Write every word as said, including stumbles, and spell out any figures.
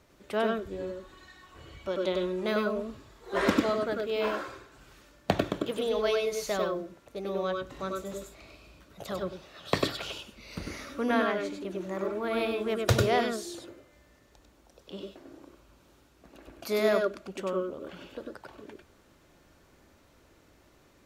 drunk you, but then no, with the Paul Club here, giving away the soul. If anyone wants this, I told me. I'm just joking. We're not actually giving that away. We have P S. A Dell controller. Look.